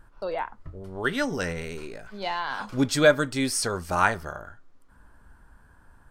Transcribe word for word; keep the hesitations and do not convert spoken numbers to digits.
So yeah. Really? Yeah. Would you ever do Survivor?